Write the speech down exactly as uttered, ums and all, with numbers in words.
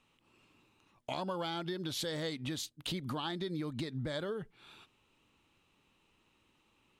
arm around him to say, hey, just keep grinding, you'll get better?